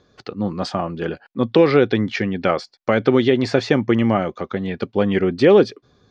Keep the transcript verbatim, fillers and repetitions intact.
ну, на самом деле. Но тоже это ничего не даст. Поэтому я не совсем понимаю, как они это планируют делать.